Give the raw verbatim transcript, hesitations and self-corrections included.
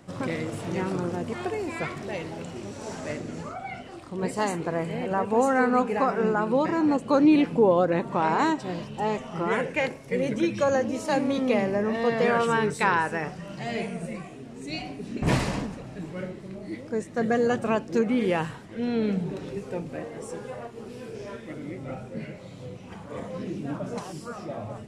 Ok, siamo alla ripresa. Bello, bello. Come sempre, lavorano, co lavorano con il cuore qua, eh? Certo. Ecco, anche l'edicola di San Michele non eh, poteva mancare. Eh, sì. Sì. Questa bella trattoria. Mm. Tutto bello, sì.